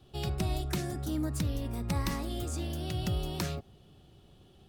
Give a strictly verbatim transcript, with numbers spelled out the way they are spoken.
気持ちが大事